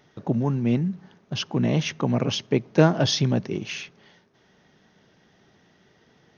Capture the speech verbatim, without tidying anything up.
que comúment es coneix com a respecte a si mateix.